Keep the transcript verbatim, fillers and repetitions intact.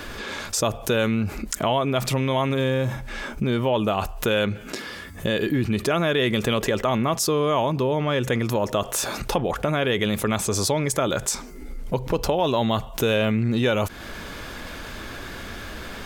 Så att ja, eftersom man nu valde att utnyttja den här regeln till något helt annat, så ja, då har man helt enkelt valt att ta bort den här regeln inför nästa säsong istället. Och på tal om att göra